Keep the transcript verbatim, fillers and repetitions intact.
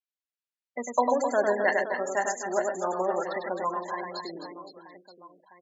It's almost sudden that the process towards normal will take a long time to